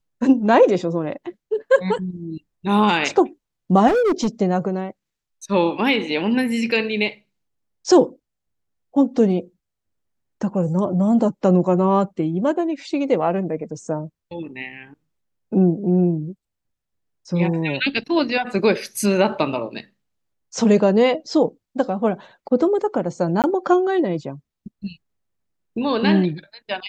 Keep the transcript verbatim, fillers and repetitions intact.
ないでしょ、それ。うん、ない。しかも、毎日ってなくない？そう、毎日同じ時間にね。そう。本当に。だからな、なんだったのかなって、未だに不思議ではあるんだけどさ。そうね。うんうん。いや、でもなんそう。か当時はすごい普通だったんだろうね。それがね、そう。だからほら、子供だからさ、何も考えないじゃん。もう何時かうん。ら何時は